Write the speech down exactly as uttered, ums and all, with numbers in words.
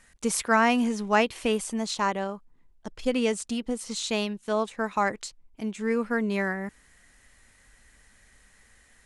descrying his white face in the shadow. A pity as deep as his shame filled her heart and drew her nearer.